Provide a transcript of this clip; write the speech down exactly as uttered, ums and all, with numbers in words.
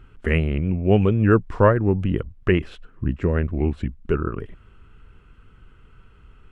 "Vain woman, your pride will be abased," rejoined Wolsey bitterly.